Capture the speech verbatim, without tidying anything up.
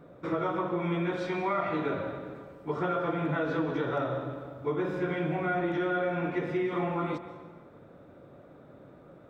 خلقكم من نفس واحدة وخلق منها زوجها وبث منهما رجالا كثيرا ونساء